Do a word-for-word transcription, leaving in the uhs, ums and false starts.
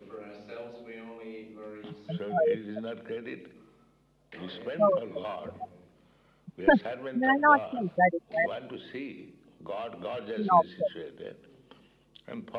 For ourselves, we only eat very... So is not credit. We spend for God. We are servants of God. We want to see God, God just is situated. And